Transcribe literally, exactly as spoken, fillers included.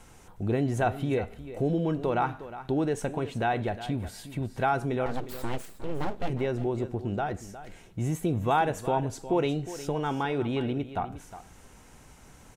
O grande desafio é como monitorar toda essa quantidade de ativos, filtrar as melhores opções e não perder as boas oportunidades. Existem várias formas, porém são na maioria limitadas.